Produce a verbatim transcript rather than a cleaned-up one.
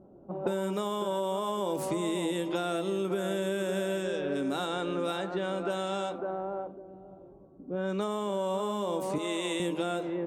ربنا فی قلب من وجد ربنا فی قلب